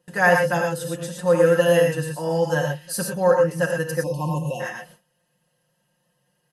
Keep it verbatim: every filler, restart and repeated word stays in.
guys about to switch to Toyota and just all the support and stuff that's going to come with that.